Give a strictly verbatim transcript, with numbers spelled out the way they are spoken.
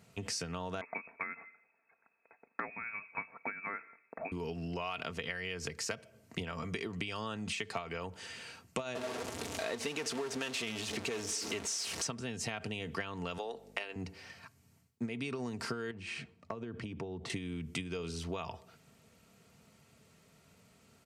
tanks and all that. A lot of areas except, you know, beyond Chicago. But I think it's worth mentioning just because it's something that's happening at ground level, and maybe it'll encourage other people to do those as well.